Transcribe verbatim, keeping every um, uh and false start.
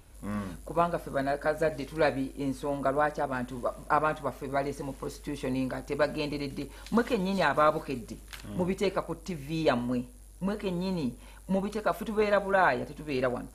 mm. kubanga ffe banakazadde tulabi ensonga lwaki abantu abantu baffe balese mu prostitution nga tebagenderedde mweke nnyini abaabukedde mm. mubiteeka ku T V yammwe mweke nnyini mubiteeka ffe tubeera Bulaaya tetubeera wano